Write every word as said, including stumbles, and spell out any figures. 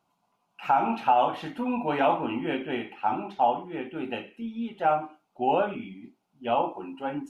唐朝是中国摇滚乐队唐朝乐队的第一张国语摇滚专辑。